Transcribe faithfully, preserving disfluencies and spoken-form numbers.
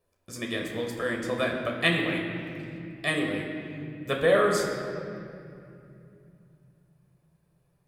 Isn't against Wilkes-Barre until then. But anyway, anyway, the Bears